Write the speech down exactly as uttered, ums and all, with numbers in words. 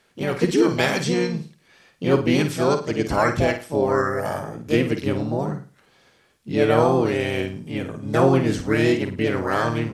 You know, could you imagine, you know, being Philip, the guitar tech for uh, David Gilmour, you know, and, you know, knowing his rig and being around him?